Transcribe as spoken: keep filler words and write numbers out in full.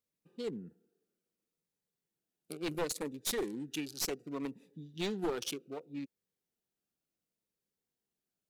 him. In verse twenty-two, Jesus said to the woman, you worship what you